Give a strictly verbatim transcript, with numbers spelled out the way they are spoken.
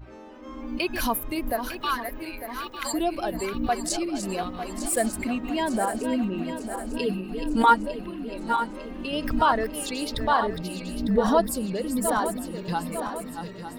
ਇੱਕ ਹਫ਼ਤੇ ਤੱਕ ਭਾਰਤ ਪੂਰਬ ਅਤੇ ਪੱਛਮ ਦੀਆਂ ਸੰਸਕ੍ਰਿਤੀਆਂ ਦਾ ਇਹ ਮੇਲ, ਇਹ ਮਾਤ੍ਰੀ ਏਕ ਭਾਰਤ ਸ਼੍ਰੇਸ਼ਠ ਭਾਰਤ ਦੀ ਬਹੁਤ ਸੁੰਦਰ ਮਿਸਾਲ ਦਿਖਾ ਹੈ।